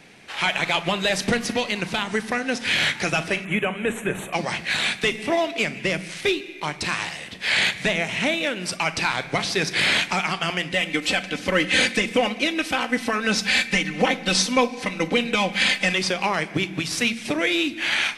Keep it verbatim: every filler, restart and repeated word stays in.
All right, I got one last principle in the fiery furnace because I think you don't miss this. All right, they throw them in. Their feet are tied. Their hands are tied. Watch this. I, I'm in Daniel chapter three. They throw them in the fiery furnace. They wipe the smoke from the window and they say, all right, we, we see three